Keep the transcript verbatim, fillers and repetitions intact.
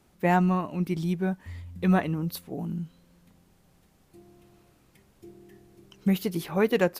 Wärme und die Liebe immer in uns wohnen. Ich möchte dich heute dazu